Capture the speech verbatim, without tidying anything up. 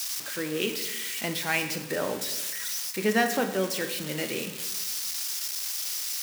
create and trying to build, because that's what builds your community.